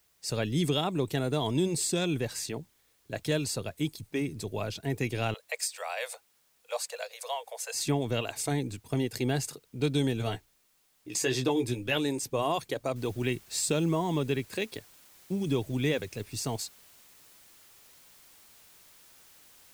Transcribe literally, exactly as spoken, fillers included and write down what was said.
Il sera livrable au Canada en une seule version, laquelle sera équipée du rouage intégral xDrive lorsqu'elle arrivera en concession vers la fin du premier trimestre de deux mille vingt. Il s'agit donc d'une berline sport capable de rouler seulement en mode électrique ou de rouler avec la puissance